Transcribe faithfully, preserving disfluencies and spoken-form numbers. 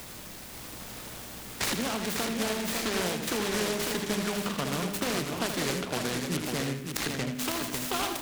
因为阿兹巴尼亚是旧约诗篇中可能最脍炙人口的一篇诗篇。